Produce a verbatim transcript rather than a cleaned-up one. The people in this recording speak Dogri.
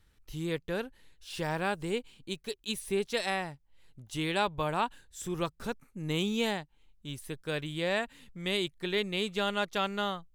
थिएटर शैह्‌रा दे इक हिस्से च ऐ जेह्ड़ा बड़ा सुरक्खत नेईं ऐ, इस करियै में इक्कले नेईं जाना चाह्न्नां।